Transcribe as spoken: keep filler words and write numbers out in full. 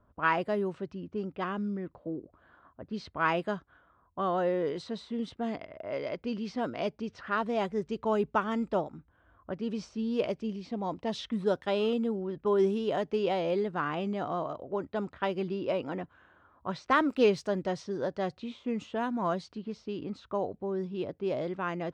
sprækker jo, fordi det er en gammel kro, og de sprækker. Og øh, så synes man, at det er ligesom, at det træværket, det går i barndom. Og det vil sige, at det er ligesom om, der skyder grene ud, både her og der, alle vejene og rundt om krækeleringerne. Og stamgæsterne, der sidder der, de synes sørme også, de kan se en skov både her og der, alle vejene. Og